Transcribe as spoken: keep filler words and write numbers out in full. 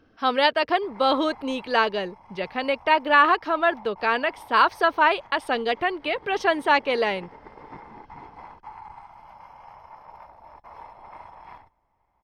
हमरा तखन बहुत नीक लागल जखन एकटा ग्राहक हमर दोकानक साफ सफाई आ संगठन के प्रशंसा कयलनि।